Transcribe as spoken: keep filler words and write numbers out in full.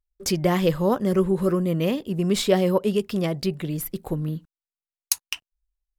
Tinda heho na rũhuho rũnene, ithimi cia heho igĩkinya degrees ikũmi.